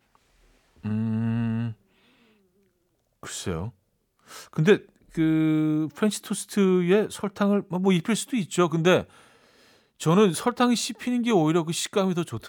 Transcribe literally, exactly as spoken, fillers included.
음. 글쎄요. 근데 그 프렌치 토스트에 설탕을 뭐 입힐 수도 있죠. 근데 저는 설탕이 씹히는 게 오히려 그 식감이 더 좋더라고요.